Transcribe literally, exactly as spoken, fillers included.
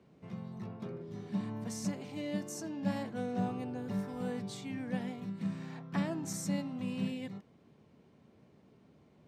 If I sit here tonight long enough, would you write and send me a